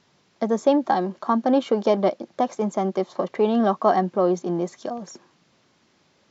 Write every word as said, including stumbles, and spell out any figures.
At the same time, companies should get the tax incentives for training local employees in these skills.